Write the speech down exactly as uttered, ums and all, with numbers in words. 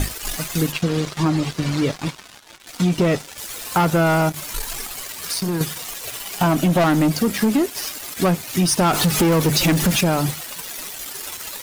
like literally time of the year. You get other sort of um, environmental triggers, like you start to feel the temperature